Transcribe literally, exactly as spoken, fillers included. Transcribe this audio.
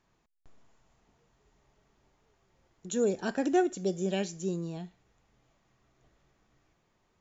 джой а когда у тебя день рождения